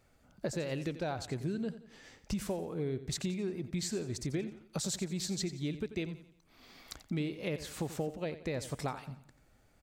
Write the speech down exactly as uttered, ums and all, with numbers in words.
Altså alle dem, der skal vidne, de får øh, beskikket en bisidder, hvis de vil, og så skal vi sådan set hjælpe dem med at få forberedt deres forklaring.